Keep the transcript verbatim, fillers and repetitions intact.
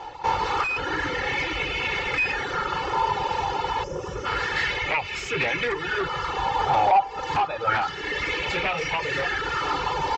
哦，四点六日，八八百多呀，现在是八百多。